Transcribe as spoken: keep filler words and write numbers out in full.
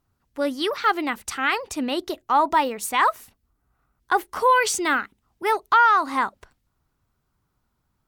Will you have enough time to make it all by yourself? Of course not. We'll all help.